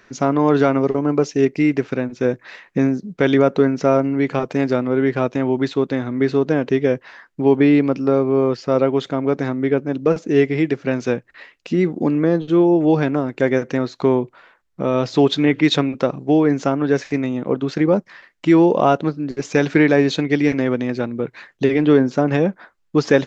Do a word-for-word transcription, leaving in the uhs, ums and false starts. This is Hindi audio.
इंसानों और जानवरों में बस एक ही डिफरेंस है। इन पहली बात तो इंसान भी खाते हैं, जानवर भी खाते हैं, वो भी सोते हैं, हम भी सोते हैं, ठीक है। वो भी मतलब सारा कुछ काम करते हैं, हम भी करते हैं, बस एक ही डिफरेंस है कि उनमें जो वो है ना, क्या कहते हैं उसको, अ, सोचने की क्षमता वो इंसानों जैसी नहीं है। और दूसरी बात कि वो आत्म सेल्फ रियलाइजेशन के लिए नहीं बने हैं जानवर, लेकिन जो इंसान है वो सेल्फ